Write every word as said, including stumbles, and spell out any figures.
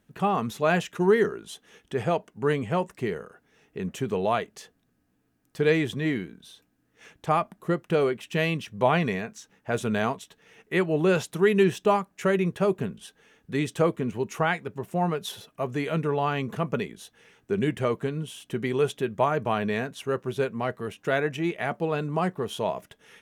com slash careers to help bring healthcare into the light. Today's news. Top crypto exchange Binance has announced it will list three new stock trading tokens. These tokens will track the performance of the underlying companies. The new tokens to be listed by Binance represent MicroStrategy, Apple, and Microsoft.